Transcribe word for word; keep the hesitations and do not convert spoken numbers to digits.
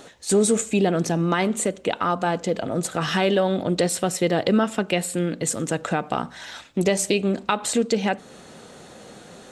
so, so viel an unserem Mindset gearbeitet, an unserer Heilung. Und das, was wir da immer vergessen, ist unser Körper. Und deswegen absolute Herz